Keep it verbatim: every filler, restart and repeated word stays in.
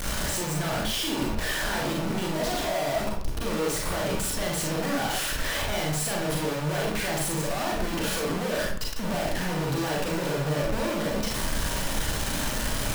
This is not cheap. I didn't mean it at all. It is quite expensive enough, and some of your white dresses are beautifully worked, but I would like a little bit ornament.